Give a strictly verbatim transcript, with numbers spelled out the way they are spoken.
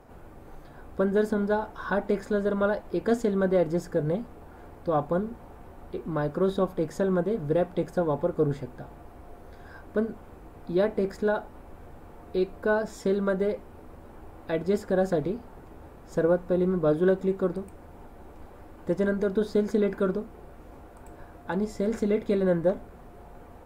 पण जर समजा हा टेक्स्टला जर मला एका सेलमध्ये ॲडजस्ट करणे, तो आपण मायक्रोसॉफ्ट एक्सेलमध्ये व्रॅप टेक्स्टचा वापर करू शकता. पण या टेक्स्टला एका सेलमध्ये ॲडजस्ट करायसाठी सर्वात पहिले मी बाजूला क्लिक करतो, त्याच्यानंतर तो सेल सिलेक्ट करतो आणि सेल सिलेक्ट केल्यानंतर